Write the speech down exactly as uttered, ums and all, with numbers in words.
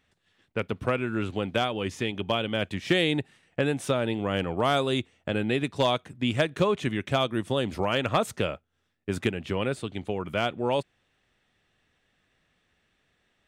that the Predators went that way, saying goodbye to Matt Duchene and then signing Ryan O'Reilly. And at eight o'clock, the head coach of your Calgary Flames, Ryan Huska, is going to join us. Looking forward to that. We're also